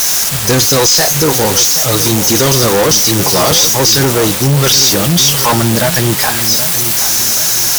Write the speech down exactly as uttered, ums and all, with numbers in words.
Des del set d'agost al vint-i-dos d'agost inclòs, el servei d'inversions romandrà tancat.